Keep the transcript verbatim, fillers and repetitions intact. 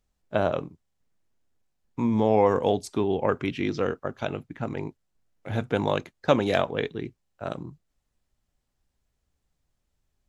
um, more old school R P Gs are are kind of becoming have been like coming out lately. Um,